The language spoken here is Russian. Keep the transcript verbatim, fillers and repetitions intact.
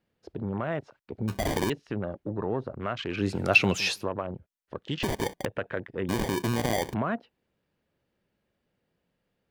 воспринимается как непосредственная угроза нашей жизни, нашему существованию. Фактически, это как если умирает мать,